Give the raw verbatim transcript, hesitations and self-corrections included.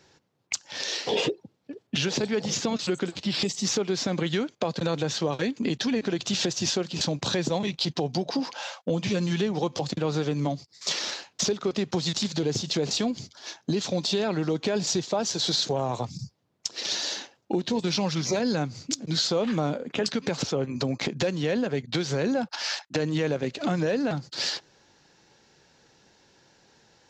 Je salue à distance le collectif Festisol de Saint-Brieuc, partenaire de la soirée, et tous les collectifs Festisol qui sont présents et qui, pour beaucoup, ont dû annuler ou reporter leurs événements. C'est le côté positif de la situation. Les frontières, le local s'effacent ce soir. Autour de Jean Jouzel, nous sommes quelques personnes. Donc Daniel avec deux L, Daniel avec un L,